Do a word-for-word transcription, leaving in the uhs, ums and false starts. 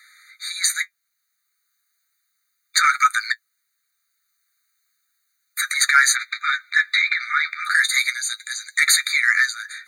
He's the... Talk about the... That these guys have, uh, have taken, Monty Booker has taken as, a, as an executor, as a...